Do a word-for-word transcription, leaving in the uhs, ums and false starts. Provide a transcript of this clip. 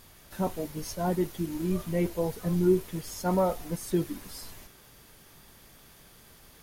The couple decided to leave Naples and move to Somma Vesuvius.